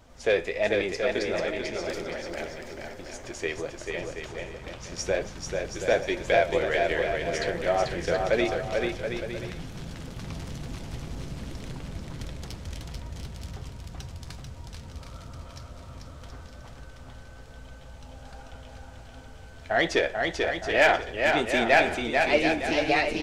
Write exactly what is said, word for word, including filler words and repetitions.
So the enemies so the enemies just disable it. It's that it's that it's that big bad boy right here. Right, just turned off. He's like, buddy, buddy, buddy, buddy. Aren't you? Aren't you? Aren't you? Yeah, yeah. You didn't see that. You didn't see that.